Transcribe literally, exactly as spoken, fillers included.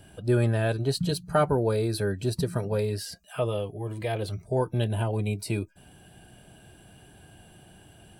doing that, and just, just proper ways, or just different ways how the Word of God is important and how we need to